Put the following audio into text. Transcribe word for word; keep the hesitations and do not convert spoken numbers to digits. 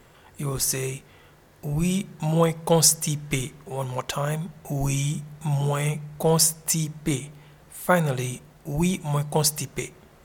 You will say oui moins constipé. One more time. Oui moins constipé. Finally, oui moins constipé.